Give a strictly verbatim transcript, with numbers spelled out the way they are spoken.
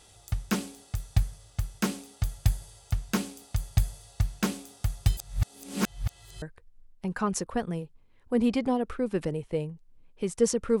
And consequently, when he did not approve of anything, his disapproval